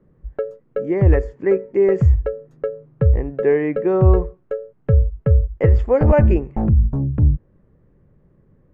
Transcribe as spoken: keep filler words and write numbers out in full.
Yeah, let's flick this, and there you go. It's fully working.